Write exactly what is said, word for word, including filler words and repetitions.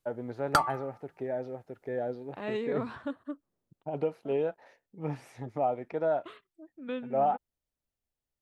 بالنسبه لي لا، عايز اروح تركيا، عايز اروح تركيا، عايز اروح تركيا. ايوه. هدف ليا. بس بعد كده اللي من هو